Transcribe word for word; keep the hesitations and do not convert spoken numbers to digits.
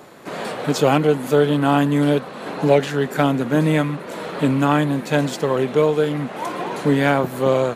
It's a one hundred thirty-nine unit luxury condominium in nine and ten story building. We have uh,